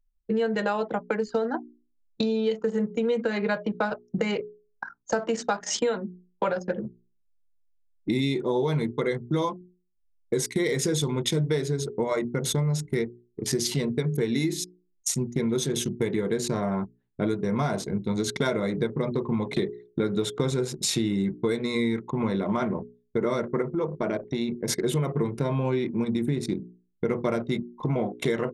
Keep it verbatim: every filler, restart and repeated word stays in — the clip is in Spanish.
opinión de la otra persona y este sentimiento de gratifa de satisfacción por hacerlo. Y, o bueno, y por ejemplo, es que es eso, muchas veces, o hay personas que se sienten felices sintiéndose superiores a, a los demás. Entonces, claro, hay de pronto como que las dos cosas sí pueden ir como de la mano. Pero a ver, por ejemplo, para ti, es, es una pregunta muy, muy difícil, pero para ti, como, ¿qué